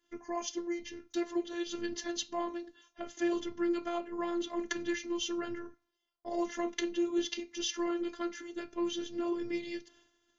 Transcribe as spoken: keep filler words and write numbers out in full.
Across the region, several days of intense bombing have failed to bring about Iran's unconditional surrender. All Trump can do is keep destroying a country that poses no immediate